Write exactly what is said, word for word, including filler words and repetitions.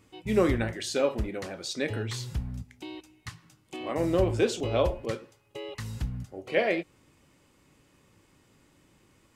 You know you're not yourself when you don't have a Snickers. I don't know if this will help, but okay.